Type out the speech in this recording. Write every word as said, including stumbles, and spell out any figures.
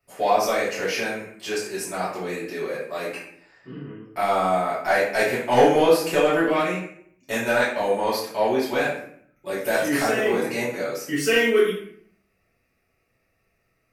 quasi-attrition just is not the way to do it. Like, mm-hmm. uh, I, I can almost kill everybody, and then I almost always win. Like, that's you're kind saying, of the way the game goes. You're saying what you...